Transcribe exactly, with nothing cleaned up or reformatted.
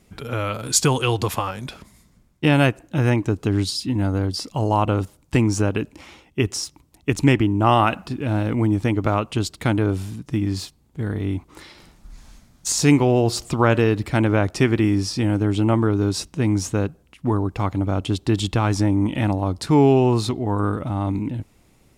uh, still ill-defined. Yeah, and I I think that there's you know there's a lot of things that it it's it's maybe not uh, when you think about just kind of these very single-threaded kind of activities. You know, there's a number of those things that where we're talking about just digitizing analog tools or um, you know,